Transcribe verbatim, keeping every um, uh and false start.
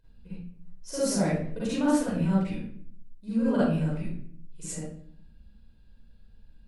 So sorry, but you must let me help you. You will let me help you, he said.